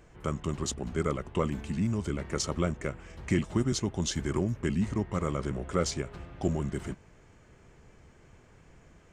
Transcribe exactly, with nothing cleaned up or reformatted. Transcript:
tanto en responder al actual inquilino de la Casa Blanca, que el jueves lo consideró un peligro para la democracia, como en defender